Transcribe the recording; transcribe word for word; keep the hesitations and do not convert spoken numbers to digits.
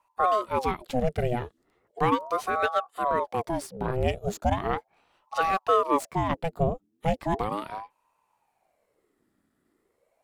ᱩᱱᱤ ᱟᱡᱟᱜ ᱪᱩᱨᱤᱛ ᱨᱮᱭᱟᱜ ᱵᱟᱹᱲᱤᱡ ᱫᱚᱥᱟ ᱞᱟᱹᱜᱤᱫ ᱮᱢᱟᱱ ᱯᱮᱛᱷᱚᱥ ᱵᱟᱝᱮ ᱩᱥᱠᱩᱨᱟᱜᱼᱟ ᱡᱟᱦᱟᱸᱛᱮ ᱨᱟᱹᱥᱠᱟᱹ ᱟᱛᱮ ᱠᱚ ᱟᱹᱭᱠᱟᱹᱣ ᱫᱟᱲᱮᱭᱟᱜᱼᱟ।